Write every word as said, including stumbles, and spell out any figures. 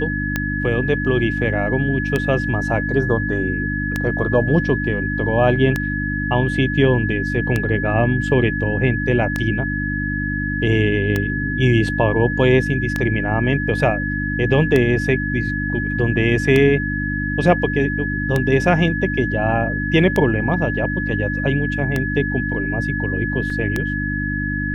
fue donde proliferaron mucho esas masacres, donde recuerdo mucho que entró alguien a un sitio donde se congregaban sobre todo gente latina, eh, y disparó pues indiscriminadamente. O sea, es donde ese, donde ese, o sea, porque donde esa gente que ya tiene problemas allá, porque allá hay mucha gente con problemas psicológicos serios,